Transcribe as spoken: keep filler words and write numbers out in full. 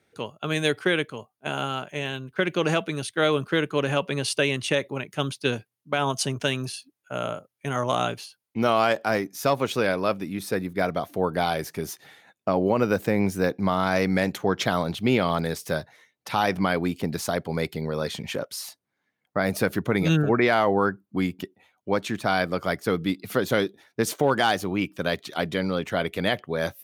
I mean, they're critical, uh, and critical to helping us grow and critical to helping us stay in check when it comes to balancing things uh, in our lives. No, I, I selfishly, I love that you said you've got about four guys, because uh, one of the things that my mentor challenged me on is to tithe my week in disciple making relationships, right? So if you're putting a mm. forty hour work week, what's your tithe look like? So it'd be for, so there's four guys a week that I I generally try to connect with.